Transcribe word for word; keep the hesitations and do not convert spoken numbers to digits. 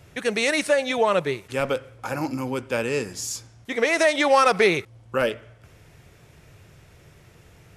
You can be anything you want to be. Yeah, but I don't know what that is. You can be anything you want to be. Right.